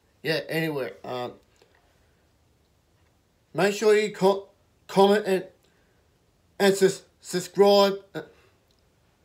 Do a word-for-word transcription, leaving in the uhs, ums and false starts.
yeah, anyway, um, make sure you co comment and, and sus subscribe.